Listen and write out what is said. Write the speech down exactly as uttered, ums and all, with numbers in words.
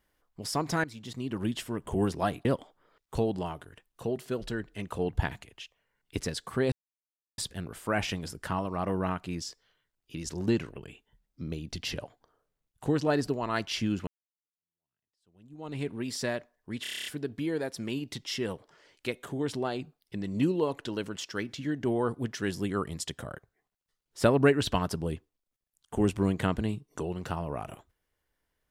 Well, sometimes you just need to reach for a Coors Light. Cold lagered, cold filtered, and cold packaged. It's as crisp and refreshing as the Colorado Rockies. It is literally made to chill. Coors Light is the one I choose. When so when you want to hit reset, reach for the beer that's made to chill. Get Coors Light in the new look delivered straight to your door with Drizzly or Instacart. Celebrate responsibly. Coors Brewing Company, Golden, Colorado.